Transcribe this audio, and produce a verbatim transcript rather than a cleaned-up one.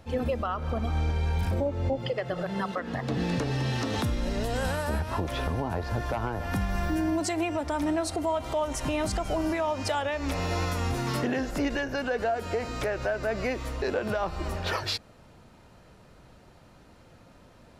क्योंकि बाप को ना फूक फूक के कदम रखना पड़ता है। मैं पूछ रहा हूँ आयशा कहाँ है? मुझे नहीं पता, मैंने उसको बहुत कॉल्स किए हैं, उसका फोन भी ऑफ जा रहा है। मैंने सीधे से लगा के कहता था कि तेरा नाम